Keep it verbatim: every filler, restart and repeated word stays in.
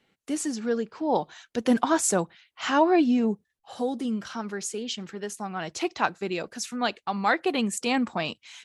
this is really cool. But then also, how are you holding conversation for this long on a TikTok video? Because from like a marketing standpoint,